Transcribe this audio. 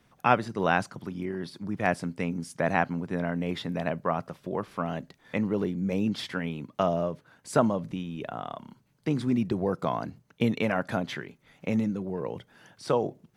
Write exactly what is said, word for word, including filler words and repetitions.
Obviously, the last couple of years, we've had some things that happened within our nation that have brought the forefront and really mainstream of some of the um, things we need to work on in, in our country and in the world. So